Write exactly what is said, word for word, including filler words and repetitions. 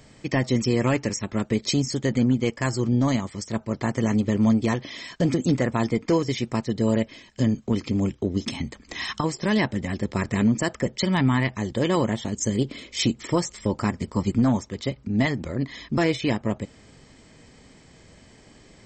Agenției Reuters, aproape cinci sute de mii de cazuri noi au fost raportate la nivel mondial într-un interval de douăzeci și patru de ore în ultimul weekend. Australia, pe de altă parte, a anunțat că cel mai mare, al doilea oraș al țării și fost focar de covid nouăsprezece, Melbourne, va ieși aproape